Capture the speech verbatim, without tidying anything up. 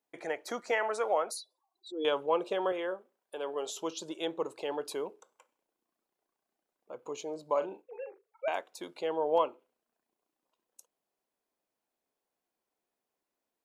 We connect two cameras at once. So we have one camera here, and then we're going to switch to the input of camera two by pushing this button back to camera one.